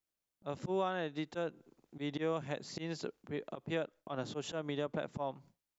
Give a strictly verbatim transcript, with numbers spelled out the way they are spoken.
A full unedited video has since appeared on a social media platform.